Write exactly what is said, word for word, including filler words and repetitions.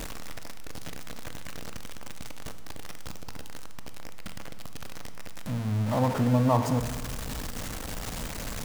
Hmm, ama klimanın altına